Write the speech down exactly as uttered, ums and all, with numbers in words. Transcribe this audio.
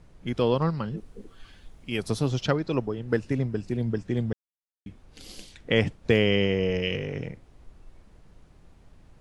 y todo normal. Y entonces esos chavitos los voy a invertir, invertir, invertir, invertir. Este...